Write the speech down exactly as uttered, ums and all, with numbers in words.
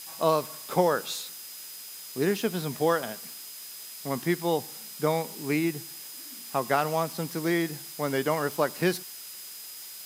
Of course, leadership is important. When people don't lead how God wants them to lead, when they don't reflect his